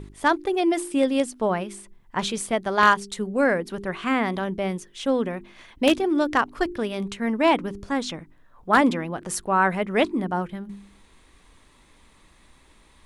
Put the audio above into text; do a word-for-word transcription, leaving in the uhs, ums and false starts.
Something in Miss Celia's voice, as she said the last two words with her hand on Ben's shoulder, made him look up quickly and turn red with pleasure, wondering what the squire had written about him.